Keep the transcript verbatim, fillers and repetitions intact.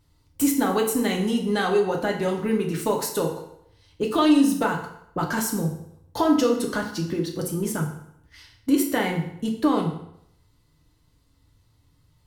Dis na wetin I need now wey water dey hungry me, the fox talk. E con use back waka small, con jump to catch the grapes, but e miss am. Dis time, e turn